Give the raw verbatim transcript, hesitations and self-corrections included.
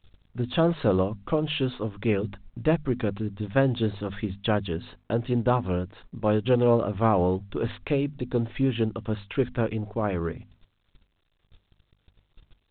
The Chancellor, conscious of guilt, deprecated the vengeance of his judges, and endeavored, by a general avowal, to escape the confusion of a stricter inquiry.